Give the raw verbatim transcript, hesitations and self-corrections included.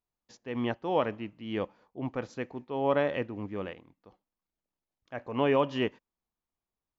bestemmiatore di Dio, un persecutore ed un violento. Ecco, noi oggi